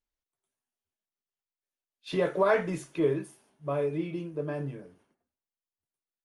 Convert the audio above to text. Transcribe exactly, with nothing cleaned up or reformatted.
She acquired these skills by reading the manual.